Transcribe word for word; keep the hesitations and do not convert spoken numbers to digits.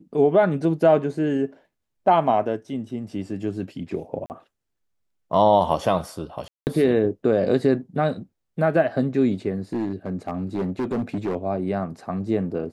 我不知道你知不知道，就是大麻的近亲其实就是啤酒花。哦，好像是，好像是。对，而且那那在很久以前是很常见，就跟啤酒花一样常见的